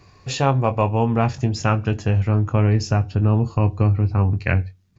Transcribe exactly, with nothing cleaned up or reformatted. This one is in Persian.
شام و بابام رفتیم سمت تهران، کارای ثبت نام خوابگاه رو تموم کردیم.